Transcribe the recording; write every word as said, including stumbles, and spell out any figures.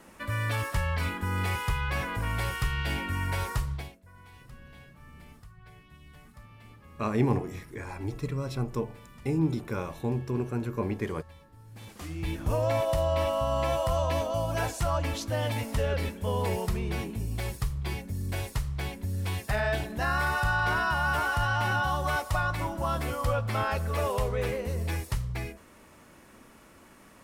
あ、今の、いや、見てるわ、ちゃんと。演技か本当の感情かを見てるわ。